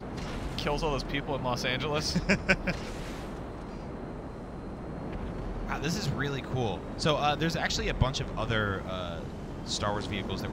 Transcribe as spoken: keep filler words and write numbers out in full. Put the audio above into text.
kills all those people in Los Angeles. Wow, this is really cool. So uh, there's actually a bunch of other uh, Star Wars vehicles that